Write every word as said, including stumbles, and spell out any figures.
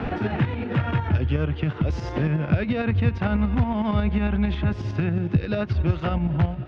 اگر که خسته، اگر که تنها، اگر نشسته دلت به غم ها،